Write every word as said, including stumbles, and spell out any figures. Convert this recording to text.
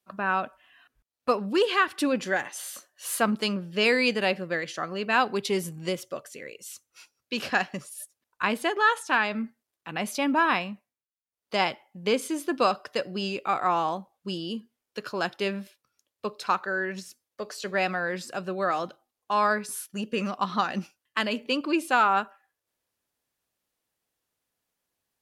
about. But we have to address something very that I feel very strongly about, which is this book series. Because I said last time, and I stand by, that this is the book that we are all, we, the collective book talkers, bookstagrammers of the world, are sleeping on. And I think we saw